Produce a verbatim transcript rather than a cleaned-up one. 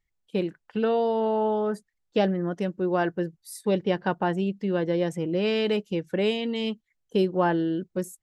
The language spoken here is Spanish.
que el close, que al mismo tiempo igual pues suelte acá pasito y vaya y acelere, que frene, que igual pues